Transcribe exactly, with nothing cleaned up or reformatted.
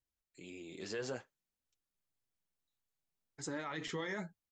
إيه، ازازه. اسهل عليك شويه.